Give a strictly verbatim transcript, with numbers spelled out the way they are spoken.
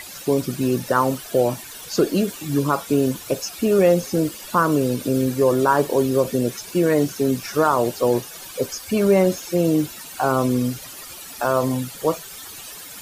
going to be a downpour. So if you have been experiencing famine in your life, or you have been experiencing drought, or experiencing um um what